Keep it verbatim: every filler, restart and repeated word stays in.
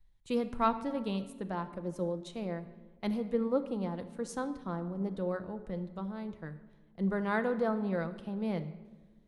She had propped it against the back of his old chair and had been looking at it for some time when the door opened behind her and Bernardo Del Nero came in.